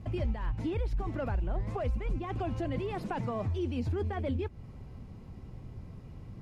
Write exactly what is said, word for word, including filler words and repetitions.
Tienda. ¿Quieres comprobarlo? Pues ven ya a Colchonerías Paco y disfruta del bien